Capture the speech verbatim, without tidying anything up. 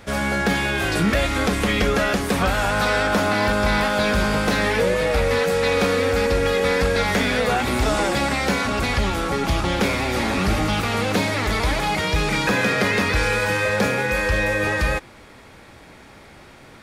to make her feel that fire, feel that fire.